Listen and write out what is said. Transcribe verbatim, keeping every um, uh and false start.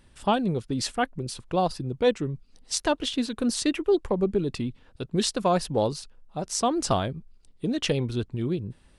Finding of these fragments of glass in the bedroom establishes a considerable probability that Mister Vyse was, at some time, in the chambers at New Inn.